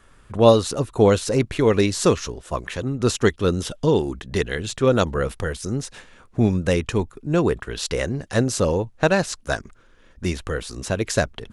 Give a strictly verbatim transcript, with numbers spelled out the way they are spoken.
It was, of course, a purely social function. The Stricklands owed dinners to a number of persons whom they took no interest in, and so had asked them. These persons had accepted.